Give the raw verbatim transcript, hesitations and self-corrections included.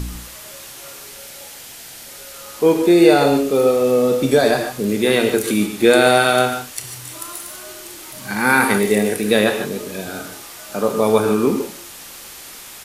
Oke, yang ketiga ya, ini dia yang ketiga. Nah, ini dia yang ketiga ya, taruh bawah dulu.